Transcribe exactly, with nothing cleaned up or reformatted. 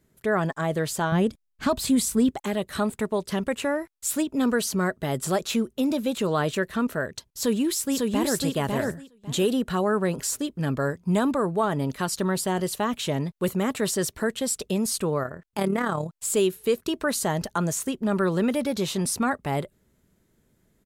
on either side helps you sleep at a comfortable temperature. Sleep Number Smart Beds let you individualize your comfort, so you sleep so you better sleep together. Better. J D Power ranks Sleep Number number one in customer satisfaction with mattresses purchased in-store. And now, save fifty percent on the Sleep Number Limited Edition Smart Bed